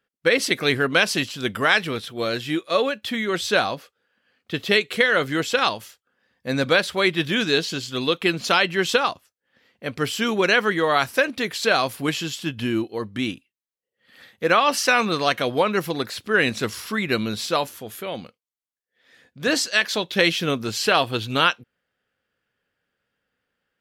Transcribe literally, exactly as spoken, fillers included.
Basically, her message to the graduates was, you owe it to yourself to take care of yourself, and the best way to do this is to look inside yourself and pursue whatever your authentic self wishes to do or be. It all sounded like a wonderful experience of freedom and self-fulfillment. This exaltation of the self is not